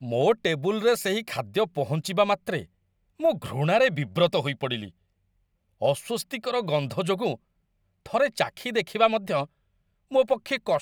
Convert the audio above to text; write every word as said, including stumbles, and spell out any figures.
ମୋ ଟେବୁଲରେ ସେହି ଖାଦ୍ୟ ପହଞ୍ଚିବା ମାତ୍ରେ ମୁଁ ଘୃଣାରେ ବିବ୍ରତ ହୋଇପଡ଼ିଲି। ଅସ୍ୱସ୍ତିକର ଗନ୍ଧ ଯୋଗୁଁ ଥରେ ଚାଖି ଦେଖିବା ମଧ୍ୟ ମୋ ପକ୍ଷେ କଷ୍ଟ